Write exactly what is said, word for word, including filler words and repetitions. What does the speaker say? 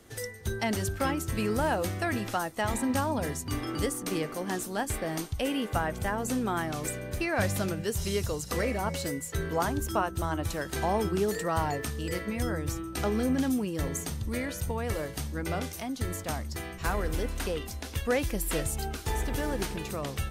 and is priced below thirty-five thousand dollars. This vehicle has less than eighty-five thousand miles. Here are some of this vehicle's great options: blind spot monitor, all-wheel drive, heated mirrors, aluminum wheels, rear spoiler, remote engine start, power lift gate, brake assist, stability control,